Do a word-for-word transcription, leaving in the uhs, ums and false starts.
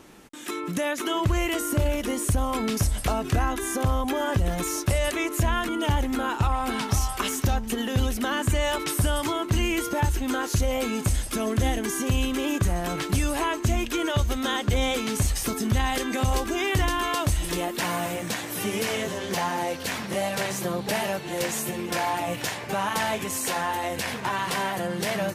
There's no way to say this song's about someone else. Every time you're not in my arms, I start to lose myself. Someone please pass me my shades, don't let them see me down. You have taken over my days, so tonight I'm going out. Yet I'm feeling like there is no better place than right by your side. I had a little